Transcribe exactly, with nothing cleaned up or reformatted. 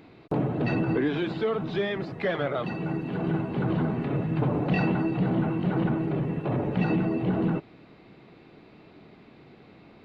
Режиссер Джеймс Кэмерон.